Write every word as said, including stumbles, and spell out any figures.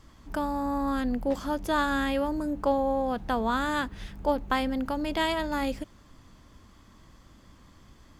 ก่อนกูเข้าใจว่ามึงโกรธแต่ว่าโกรธไปมันก็ไม่ได้อะไรคือ